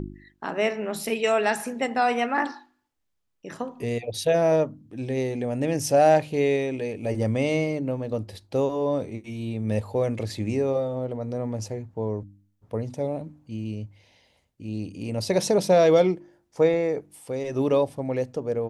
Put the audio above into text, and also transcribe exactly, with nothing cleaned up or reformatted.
A ver, no sé yo, ¿la has intentado llamar, hijo? Eh, o sea, le, le mandé mensaje, le- la llamé, no me contestó y me dejó en recibido, le mandé unos mensajes por, por Instagram y, y, y no sé qué hacer, o sea, igual fue, fue duro, fue molesto, pero